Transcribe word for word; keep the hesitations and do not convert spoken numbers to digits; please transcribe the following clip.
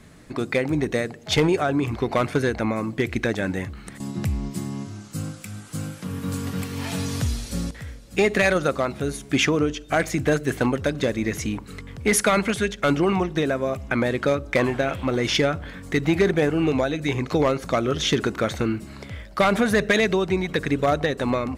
को अकैडमी के तहत छेवीं आलमी हिंद को कॉन्फ्रेंस का तमाम पे किया जाता है। यह त्रै रोज़ा कॉन्फ्रेंस पिछोर अठ से दस दिसंबर तक जारी रही। इस कॉन्फ्रेंस में अंदरून मुल्क के अलावा अमेरिका, कैनेडा, मलेशिया ते दीगर बैरून ममालिक के हिंद को वन स्कॉलर शिरकत कर सन। कॉन्फ्रेंस के पहले दो दिन की तकरीबात का एहतमाम